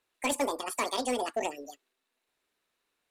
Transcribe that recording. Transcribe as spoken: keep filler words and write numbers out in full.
corrispondente alla storica regione della Curlandia.